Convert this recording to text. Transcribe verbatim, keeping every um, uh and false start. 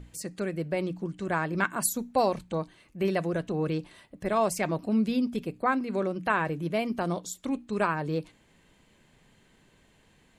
settore dei beni culturali, ma a supporto dei lavoratori. Però siamo convinti che quando i volontari diventano strutturali